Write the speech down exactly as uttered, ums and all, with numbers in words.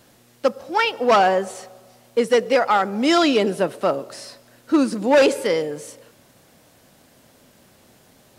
The point was, is that there are millions of folks whose voices